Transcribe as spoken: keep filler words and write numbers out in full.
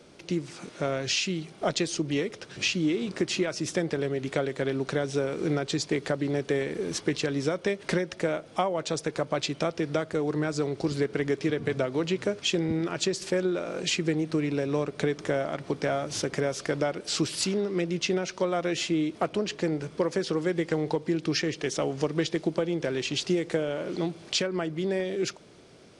și acest subiect, și ei, cât și asistentele medicale care lucrează în aceste cabinete specializate, cred că au această capacitate dacă urmează un curs de pregătire pedagogică și în acest fel și veniturile lor cred că ar putea să crească, dar susțin medicina școlară și atunci când profesorul vede că un copil tușește sau vorbește cu părintele și știe că nu, cel mai bine își